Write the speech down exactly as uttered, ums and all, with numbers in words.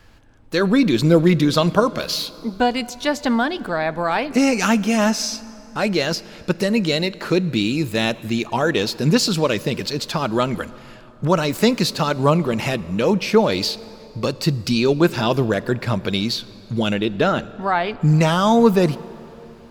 They're redos, and they're redos on purpose. But it's just a money grab, right? Eh, I guess. I guess. But then again, it could be that the artist, and this is what I think, it's, it's Todd Rundgren. What I think is Todd Rundgren had no choice but to deal with how the record companies wanted it done. Right. Now that